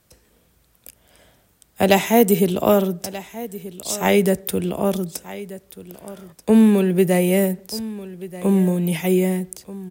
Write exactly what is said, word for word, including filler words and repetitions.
على هذه الأرض سعيدة الأرض أم البدايات أم النهايات.